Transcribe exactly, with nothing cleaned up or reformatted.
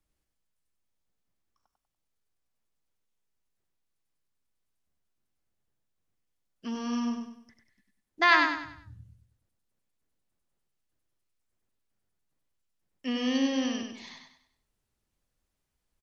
嗯，那嗯。